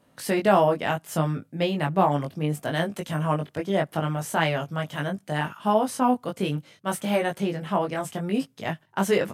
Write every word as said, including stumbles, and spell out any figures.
också idag att som mina barn åtminstone inte kan ha något begrepp för när man säger att man kan inte ha saker och ting. Man ska hela tiden ha ganska mycket. Alltså